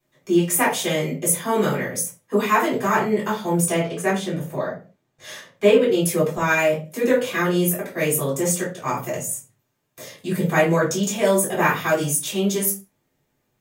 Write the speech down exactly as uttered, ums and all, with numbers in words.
The exception is homeowners who haven't gotten a homestead exemption before. They would need to apply through their county's appraisal district office. You can find more details about how these changes